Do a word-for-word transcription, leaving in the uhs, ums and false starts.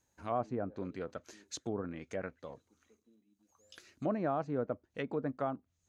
asiantuntijoita, Spurni kertoo. Monia asioita ei kuitenkaan